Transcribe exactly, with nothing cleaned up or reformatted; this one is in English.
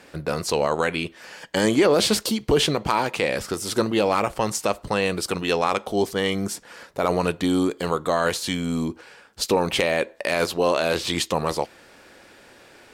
and done so already. And yeah, let's just keep pushing the podcast, because there's going to be a lot of fun stuff planned. There's going to be a lot of cool things that I want to do in regards to Storm Chat as well as G Storm as a whole.